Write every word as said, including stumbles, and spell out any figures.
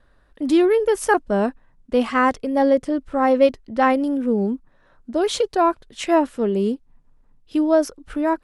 During the supper they had in the little private dining room, though she talked cheerfully, he was preoccupied.